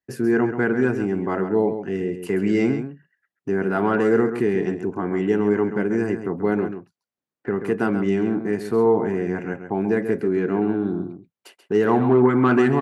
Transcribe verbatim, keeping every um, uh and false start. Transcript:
estuvieron pérdidas, sin embargo, eh, qué bien, de verdad me alegro que en tu familia no hubieron pérdidas y pues bueno, creo que también eso eh, responde a que tuvieron, le dieron un muy buen manejo